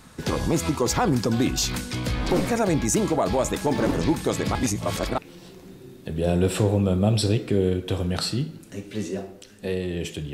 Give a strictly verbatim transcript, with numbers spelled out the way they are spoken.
Electrodomésticos Hamilton Beach. Por cada veinticinco balboas de compra en productos de Mamsrick. Eh bien, le forum Mamsrick te remercie. Avec plaisir. Et je te dis